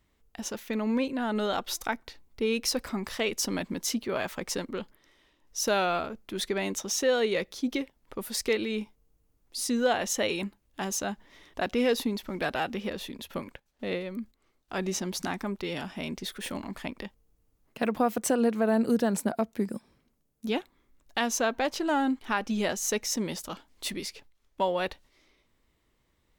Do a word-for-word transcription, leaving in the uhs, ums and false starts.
altså fænomener er noget abstrakt. Det er ikke så konkret, som matematik jo er, for eksempel. Så du skal være interesseret i at kigge på forskellige sider af sagen. Altså, der er det her synspunkt, og der er det her synspunkt. Øhm, og ligesom snakke om det og have en diskussion omkring det. Kan du prøve at fortælle lidt, hvordan uddannelsen er opbygget? Ja, altså bacheloren har de her seks semestre, typisk. Hvor at